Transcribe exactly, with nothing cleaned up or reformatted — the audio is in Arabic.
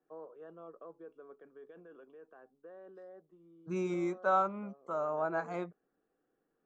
اه يا نهار ابيض لما كان بيغني الاغنيه بتاعت بلدي دي طنطا طنطا وانا وانا احب. احب